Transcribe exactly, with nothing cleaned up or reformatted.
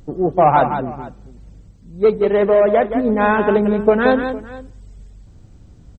او خواهد بود. یک روایتی نقل می‌کنند